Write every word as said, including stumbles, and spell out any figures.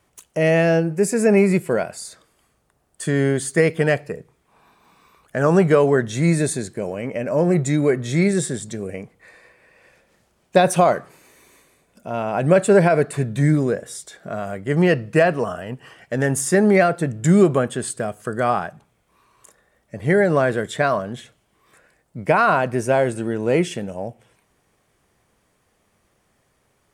And this isn't easy for us to stay connected and only go where Jesus is going and only do what Jesus is doing. That's hard. Uh, I'd much rather have a to-do list. Uh, give me a deadline and then send me out to do a bunch of stuff for God. And herein lies our challenge. God desires the relational,